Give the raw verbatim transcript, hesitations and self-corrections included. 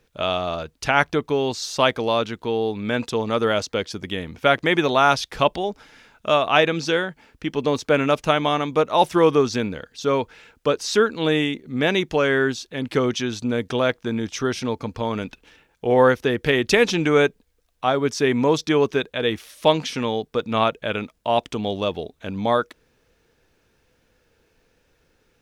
uh, tactical, psychological, mental, and other aspects of the game. In fact, maybe the last couple uh, items there, people don't spend enough time on them, but I'll throw those in there. So, but certainly many players and coaches neglect the nutritional component, or if they pay attention to it, I would say most deal with it at a functional but not at an optimal level. And Mark,